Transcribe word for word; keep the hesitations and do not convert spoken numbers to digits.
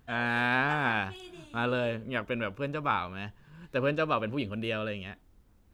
อ่ามาเลยอยากเป็นแบบเพื่อนเจ้าบ่าวไหมแต่เพื่อนเจ้าบ่าวเป็นผู้หญิงคนเดียวอะไรอย่างเงี้ย